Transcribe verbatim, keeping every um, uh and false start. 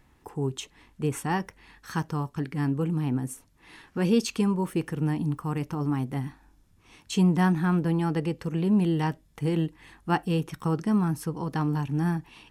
ko'ch desak xato qilgan bo'lmaymiz va hech kim bu fikrni inkor eta olmaydi. Chindan ham dunyodagi turli millat, til va e'tiqodga mansub odamlarni